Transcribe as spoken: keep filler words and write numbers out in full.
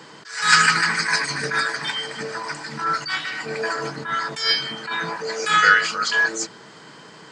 The very first ones.